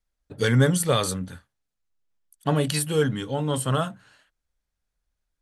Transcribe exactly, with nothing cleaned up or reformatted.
Ölmemiz lazımdı. Ama ikisi de ölmüyor. Ondan sonra